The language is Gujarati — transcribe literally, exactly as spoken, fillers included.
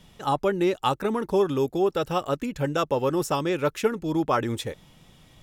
આપણને આક્રમણખોર લોકો તથા અતિ ઠંડા પવનો સામે રક્ષણ પૂરું પાડ્યું છે.